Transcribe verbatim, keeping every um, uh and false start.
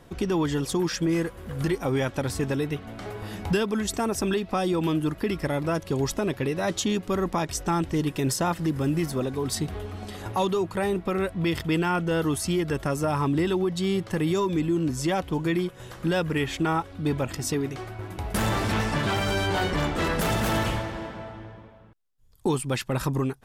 کې د وژل شوو شمیر درې اویا ته رسېدلی دی. د بلوچستان اسمبلی په یو منظور کړي قرارداد کې غوښتنه کړې ده چې پر پاکستان تحریک انصاف د بندیز ولګول شي او د اوکراین پر بیخبنا د روسیې د تازه حملې له وجې تر یو میلیون زیات وګړي له برېښنا بې برخې شوي دي. اوس بشپړ خبرونه.